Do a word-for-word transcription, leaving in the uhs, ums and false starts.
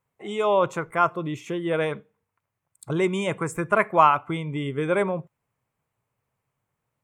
Io ho cercato di scegliere le mie, queste tre qua, quindi vedremo un